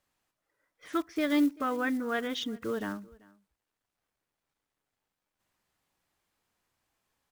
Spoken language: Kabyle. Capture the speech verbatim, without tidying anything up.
Tfuk tiɣin n wawal n warrac n tura.